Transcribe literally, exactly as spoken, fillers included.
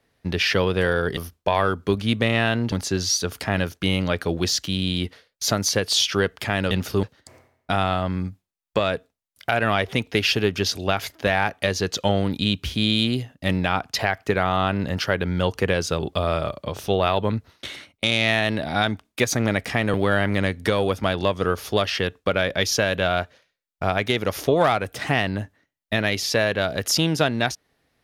to show their bar boogie band influences of kind of being like a whiskey Sunset Strip kind of influence. Um, but I don't know. I think they should have just left that as its own E P and not tacked it on and tried to milk it as a a, a full album. And I guess I'm going to kind of where I'm going to go with my love it or flush it. But I, I said uh, uh, I gave it a four out of ten, and I said uh, it seems unnecessary